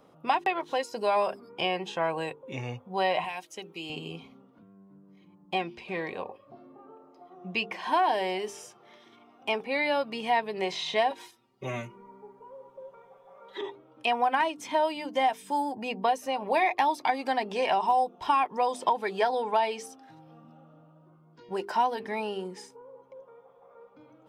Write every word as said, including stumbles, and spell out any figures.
My favorite place to go out in Charlotte mm-hmm. would have to be Imperial. Because Imperial be having this chef. Mm-hmm. And when I tell you that food be busting, where else are you going to get a whole pot roast over yellow rice with collard greens